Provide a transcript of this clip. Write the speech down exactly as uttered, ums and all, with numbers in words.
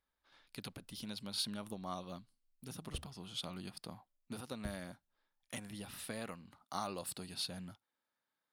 και το πετύχαινες μέσα σε μια εβδομάδα, δεν θα προσπαθούσες άλλο γι' αυτό. Δεν θα ήταν ενδιαφέρον άλλο αυτό για σένα.